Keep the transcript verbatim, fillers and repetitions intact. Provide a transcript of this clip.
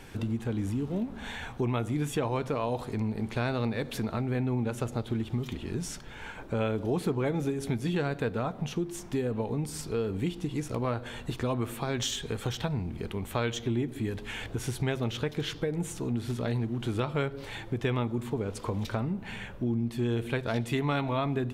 Digitalisierung. Und man sieht es ja heute auch in, in kleineren Apps, in Anwendungen, dass das natürlich möglich ist. Äh, große Bremse ist mit Sicherheit der Datenschutz, der bei uns äh, wichtig ist, aber ich glaube falsch äh, verstanden wird und falsch gelebt wird. Das ist mehr so ein Schreckgespenst und es ist eigentlich eine gute Sache, mit der man gut vorwärts kommen kann. Und äh, vielleicht ein Thema im Rahmen der